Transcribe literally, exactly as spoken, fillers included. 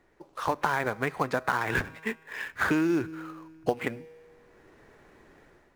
เขาตายแบบไม่ควรจะตายเลยคือผมเห็น